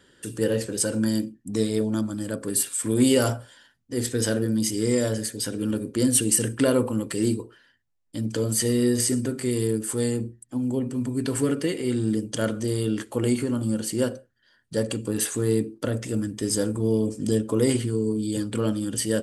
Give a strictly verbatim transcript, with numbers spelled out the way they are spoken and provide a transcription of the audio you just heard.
supiera expresarme de una manera pues fluida, de expresar bien mis ideas, expresar bien lo que pienso y ser claro con lo que digo. Entonces siento que fue un golpe un poquito fuerte el entrar del colegio a la universidad, ya que pues fue prácticamente salgo del colegio y entro a la universidad.